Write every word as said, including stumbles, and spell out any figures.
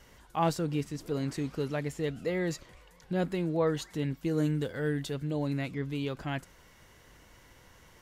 also gets this feeling too, because like I said, there's nothing worse than feeling the urge of knowing that your video content